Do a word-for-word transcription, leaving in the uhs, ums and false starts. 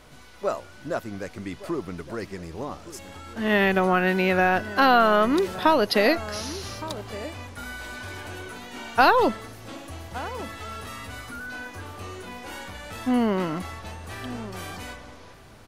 Well, nothing that can be proven to break any laws. I don't want any of that. Um, politics. Politics. Oh. Oh. Hmm.